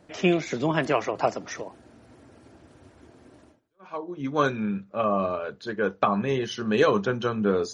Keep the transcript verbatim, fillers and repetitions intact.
听史宗翰教授他怎么说。毫无疑问，呃，这个党内是没有真正的